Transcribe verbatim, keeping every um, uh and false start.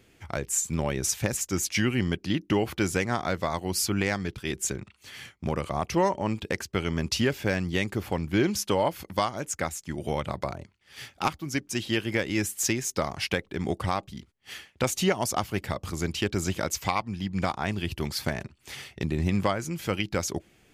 Als neues festes Jurymitglied durfte Sänger Alvaro Soler miträtseln. Moderator und Experimentierfan Jenke von Wilmsdorf war als Gastjuror dabei. achtundsiebzigjähriger E S C-Star steckt im Okapi. Das Tier aus Afrika präsentierte sich als farbenliebender Einrichtungsfan. In den Hinweisen verriet das Okapi